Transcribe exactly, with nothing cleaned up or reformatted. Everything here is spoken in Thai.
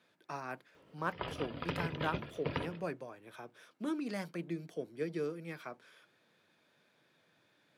อ่ามัดผมมีการรั้งผมเนี่ยบ่อยๆนะครับเมื่อมีแรงไปดึงผมเยอะๆเนี่ยครับ